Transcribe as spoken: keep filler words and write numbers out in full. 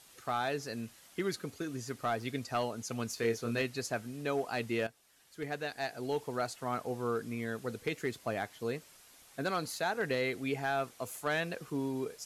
prize, and he was completely surprised. You can tell in someone's face when they just have no idea. So we had that at a local restaurant over near where the Patriots play, actually. And then on Saturday, we have a friend who